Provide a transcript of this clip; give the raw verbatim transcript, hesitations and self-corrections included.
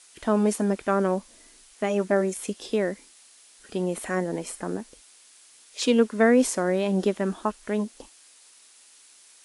told Mister MacDonald that you were very sick here, putting his hand on his stomach. She looked very sorry and gave him hot drink.